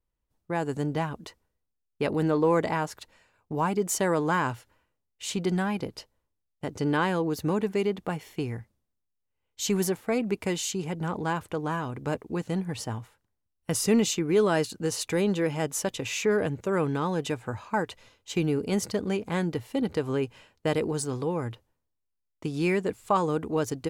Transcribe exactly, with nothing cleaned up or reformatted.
rather than doubt. Yet when the Lord asked, why did Sarah laugh, she denied it. That denial was motivated by fear. She was afraid because she had not laughed aloud, but within herself. As soon as she realized this stranger had such a sure and thorough knowledge of her heart, she knew instantly and definitively that it was the Lord. The year that followed was a